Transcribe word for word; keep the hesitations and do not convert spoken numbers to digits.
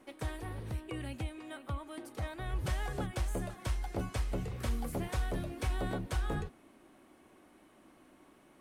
Qara, yuragimni ovutganim bilmaysan. Ko'zlarimga bak.